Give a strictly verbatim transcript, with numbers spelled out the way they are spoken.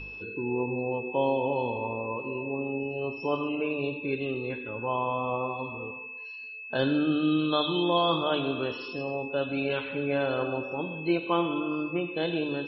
وهو قائم يصلي في المحراب أن الله يبشرك بيحيى مصدقا بكلمة